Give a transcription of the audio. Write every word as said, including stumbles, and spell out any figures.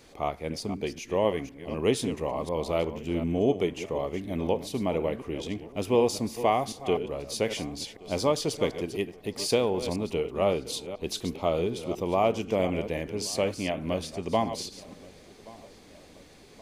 park and some beach driving. On a recent drive, I was able to do more beach driving and lots of motorway cruising, as well as some fast dirt road sections. As I suspected, it excels on the dirt roads. It's composed with a larger diameter dampers soaking up most of the bumps.